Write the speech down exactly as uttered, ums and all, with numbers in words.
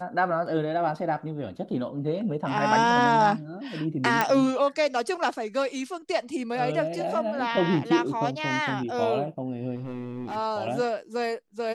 Đáp án ừ đấy, đáp án xe đạp, nhưng về bản chất thì nó cũng thế, mấy thằng à. hai bánh này nữa, đi thì à ừ ok, nói chung là phải gợi ý phương tiện thì mới ấy được, chứ không là là khó nha. Không, không, không, không, không, không, không, hơi, hơi, hơi ờ, rồi rồi rồi